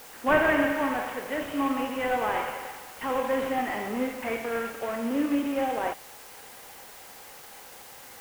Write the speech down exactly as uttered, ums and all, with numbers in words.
whether in the form of traditional media like television and newspapers, or new media like